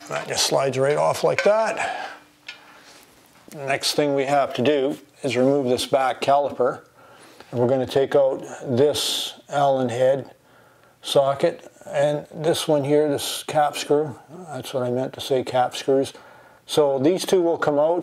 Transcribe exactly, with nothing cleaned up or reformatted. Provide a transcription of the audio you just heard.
That just slides right off like that. The next thing we have to do is remove this back caliper. And we're going to take out this Allen head socket and this one here, this cap screw. That's what I meant to say, cap screws. So these two will come out.